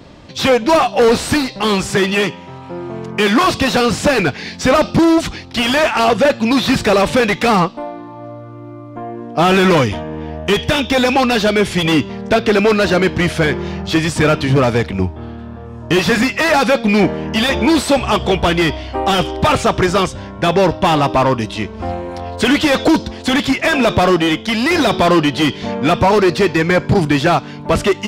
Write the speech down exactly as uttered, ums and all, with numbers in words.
je dois aussi enseigner. Et lorsque j'enseigne, cela prouve qu'il est avec nous jusqu'à la fin du camp. Alléluia. Et tant que le monde n'a jamais fini, tant que le monde n'a jamais pris fin, Jésus sera toujours avec nous. Et Jésus est avec nous. Il est, nous sommes accompagnés par sa présence, d'abord par la parole de Dieu. Celui qui écoute, celui qui aime la parole de Dieu, qui lit la parole de Dieu, la parole de Dieu demeure prouve déjà, parce que